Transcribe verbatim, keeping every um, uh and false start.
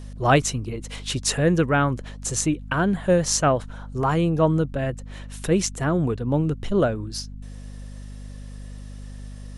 Lighting it, she turned around to see Anne herself lying on the bed, face downward among the pillows.